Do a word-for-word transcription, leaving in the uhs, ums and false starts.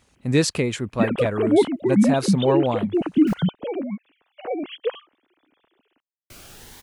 In this case, replied Caderousse, let's have some more wine.